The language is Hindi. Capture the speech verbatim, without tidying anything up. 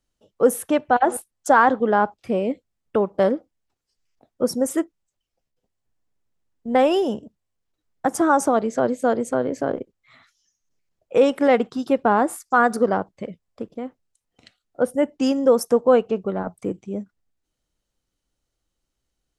उसके पास चार गुलाब थे टोटल। उसमें से नहीं, अच्छा हाँ, sorry sorry sorry sorry sorry. एक लड़की के पास पांच गुलाब थे, ठीक है। उसने तीन दोस्तों को एक एक गुलाब दे दिया।